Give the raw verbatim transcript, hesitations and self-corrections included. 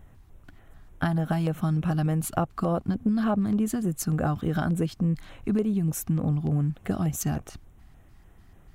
Eine Reihe von Parlamentsabgeordneten haben in dieser Sitzung auch ihre Ansichten über die jüngsten Unruhen geäußert.